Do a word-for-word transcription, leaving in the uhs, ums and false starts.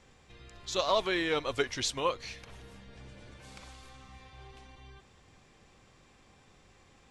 So I'll have a, um, a victory smoke.